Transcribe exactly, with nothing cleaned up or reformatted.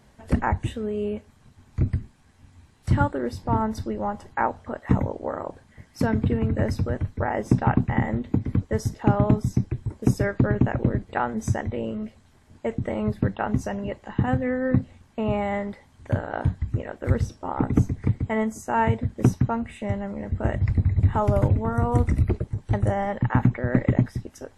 to actually tell the response we want to output hello world. So I'm doing this with res.end. This tells the server that we're done sending it things, we're done sending it the header and the, you know, the response. And inside this function, I'm going to put hello world, and then after it executes a